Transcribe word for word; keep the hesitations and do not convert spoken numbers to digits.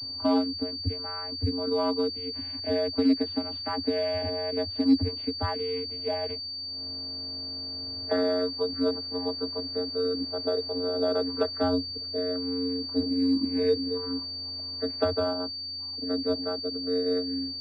Contempliamo in primo luogo di eh, quelle che sono state le azioni principali di ieri. Eh, buongiorno, sono molto contento di parlare con la Radio Blackout, eh, quindi ieri è stata una giornata dove